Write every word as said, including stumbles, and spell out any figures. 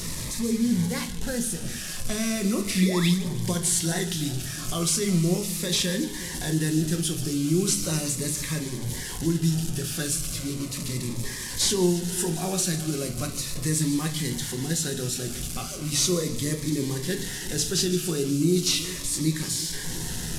Were you that person? Uh, not really, but slightly. I'll say more fashion, and then in terms of the new styles that's coming, we'll be the first to be able to get in. So from our side, we were like, but there's a market. From my side, I was like, uh, we saw a gap in the market, especially for a niche sneakers.